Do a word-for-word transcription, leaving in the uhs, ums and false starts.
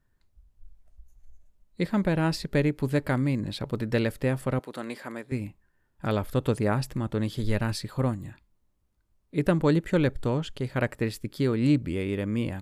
Είχαν περάσει περίπου δέκα μήνες από την τελευταία φορά που τον είχαμε δει, αλλά αυτό το διάστημα τον είχε γεράσει χρόνια. Ήταν πολύ πιο λεπτός και η χαρακτηριστική ολύμπια ηρεμία